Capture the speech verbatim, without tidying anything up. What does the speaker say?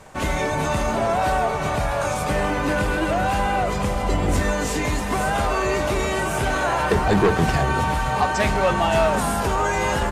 I grew up in Canada. I'll take her on my own.